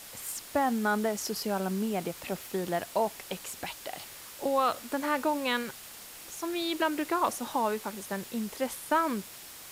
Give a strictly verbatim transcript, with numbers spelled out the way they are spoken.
spännande sociala medieprofiler och experter. Och den här gången, som vi ibland brukar ha, så har vi faktiskt en intressant